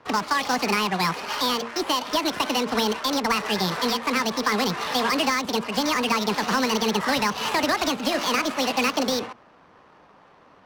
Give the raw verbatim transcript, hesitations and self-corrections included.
Well, far closer than I ever will. And he said he hasn't expected them to win any of the last three games, and yet somehow they keep on winning. They were underdogs against Virginia, underdogs against Oklahoma, and then again against Louisville. So to go up against Duke, and obviously that they're not going to be